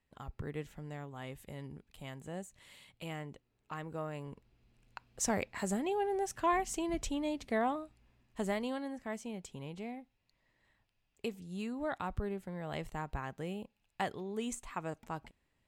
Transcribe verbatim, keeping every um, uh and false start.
uprooted from their life in Kansas. And I'm going, sorry, has anyone in this car seen a teenage girl? Has anyone in this car seen a teenager? If you were uprooted from your life that badly, at least have a fuck